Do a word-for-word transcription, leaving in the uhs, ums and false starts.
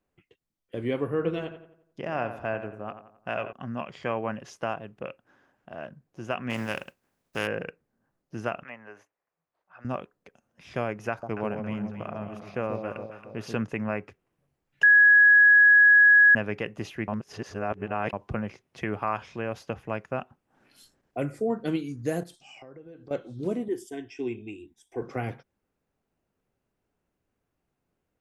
Have you ever heard of that? Yeah, I've heard of that. Uh, I'm not sure when it started, but uh, does that mean that the does that mean there's I'm not sure exactly what it means, but I was sure that there's something like never get disregarded or punished too harshly or stuff like that. Unfortunately, I mean, that's part of it, but what it essentially means per practice